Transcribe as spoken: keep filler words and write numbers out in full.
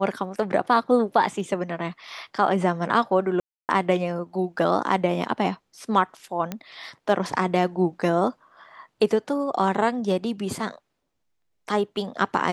umur kamu tuh berapa, aku lupa sih sebenarnya. Kalau zaman aku dulu adanya Google, adanya apa ya, smartphone, terus ada Google, itu tuh orang jadi bisa typing apa